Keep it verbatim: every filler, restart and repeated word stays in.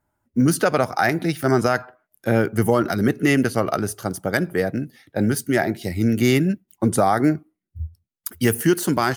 Müsste aber doch eigentlich, wenn man sagt, äh, wir wollen alle mitnehmen, das soll alles transparent werden, dann müssten wir eigentlich ja hingehen und sagen, ihr führt zum Beispiel